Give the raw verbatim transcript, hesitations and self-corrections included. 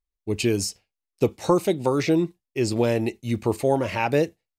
which is the perfect version is when you perform a habit